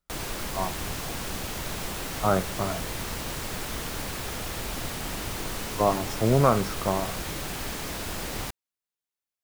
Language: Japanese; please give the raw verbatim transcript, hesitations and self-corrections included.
あ、はいはい。わあ、そうなんですか。